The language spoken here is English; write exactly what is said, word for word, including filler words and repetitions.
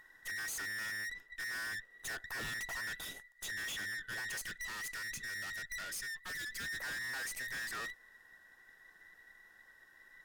listening in a good quality condition will just get passed on to another person. I think you can most of those are